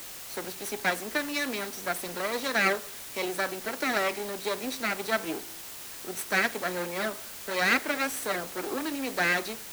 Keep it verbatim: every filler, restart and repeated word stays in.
sobre os principais encaminhamentos da Assembleia Geral, realizada em Porto Alegre no dia vinte e nove de abril. O destaque da reunião foi a aprovação, por unanimidade,